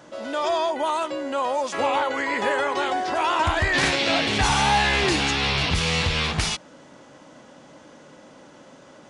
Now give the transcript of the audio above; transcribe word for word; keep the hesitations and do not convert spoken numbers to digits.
No one knows why we hear them cry in the night.